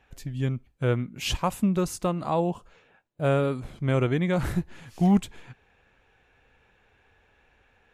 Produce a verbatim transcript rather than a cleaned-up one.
aktivieren, ähm, schaffen das dann auch, äh, mehr oder weniger gut.